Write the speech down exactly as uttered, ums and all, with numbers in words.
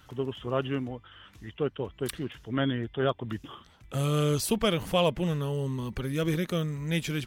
dobro surađujemo i to je to, to je ključ. Po meni je to jako bitno. E, super, hvala puno na ovom, ja bih rekao, neću reći